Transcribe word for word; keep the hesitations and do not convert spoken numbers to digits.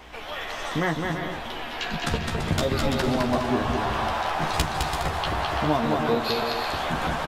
Come here, come here. I just need to warm up here. Come on, come on, bitch.